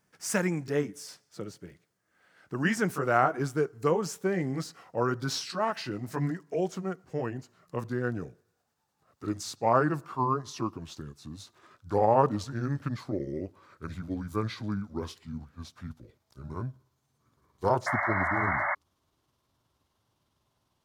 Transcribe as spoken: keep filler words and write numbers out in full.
setting dates, so to speak. The reason for that is that those things are a distraction from the ultimate point of Daniel. That in spite of current circumstances, God is in control and he will eventually rescue his people. Amen? That's the point of Daniel.